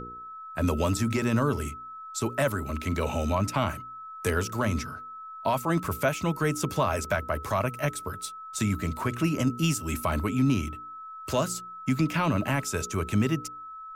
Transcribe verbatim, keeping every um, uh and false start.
And the ones who get in early so everyone can go home on time. There's Grainger, offering professional-grade supplies backed by product experts so you can quickly and easily find what you need. Plus, you can count on access to a committed team